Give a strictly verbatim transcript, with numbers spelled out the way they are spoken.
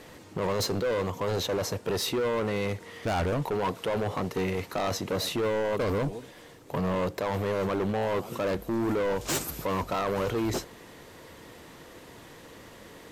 nos conocen todos, nos conocen ya las expresiones, claro, cómo actuamos ante cada situación, todo. Cuando estamos medio de mal humor, con cara de culo, cuando nos cagamos de risa.